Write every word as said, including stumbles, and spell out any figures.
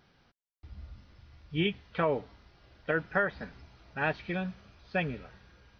Yikto, third person, masculine, singular.